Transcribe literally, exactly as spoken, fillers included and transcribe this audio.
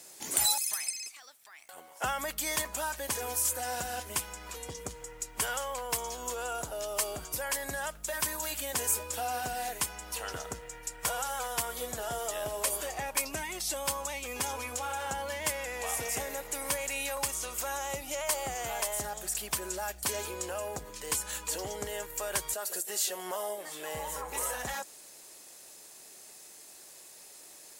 Tell a friend, tell a friend. I'ma get it poppin', don't stop me. No, oh, turning up every weekend is a party. Turn up. Oh, you know. Yeah. It's the every night show and you know we wildin'. Wow. So turn up the radio, it's a vibe, yeah. Hot topics, keep it locked, yeah, you know this. Tune in for the talks, cause this your moment. It's a